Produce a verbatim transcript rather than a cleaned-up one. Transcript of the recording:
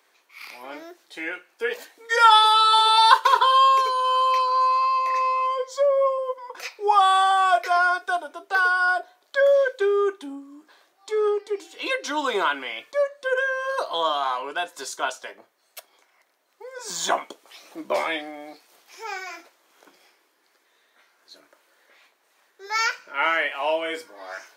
One, two, three. Zoom! One, da, da, da, da, da. Do, do, do. Do, do, do. You're drooling on me. Do, do, do. Oh, that's disgusting. Zump. Boing. Zump. Alright, always more.